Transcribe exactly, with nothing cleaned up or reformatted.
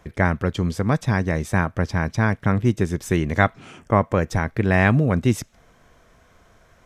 การประชุมสมัชชาใหญ่สหประชาชาติครั้งที่เจ็ดสิบสี่นะครับก็เปิดฉากขึ้นแล้วเมื่อวันที่